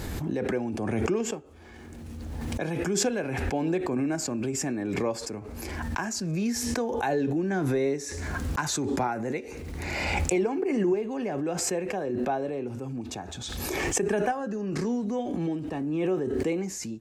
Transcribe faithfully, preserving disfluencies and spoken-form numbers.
Le pregunta un recluso. El recluso le responde con una sonrisa en el rostro. ¿Has visto alguna vez a su padre? El hombre luego le habló acerca del padre de los dos muchachos. Se trataba de un rudo montañero de Tennessee